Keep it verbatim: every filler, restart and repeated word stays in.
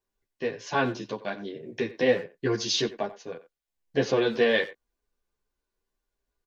で、さんじとかに出て、よじ出発。で、それで、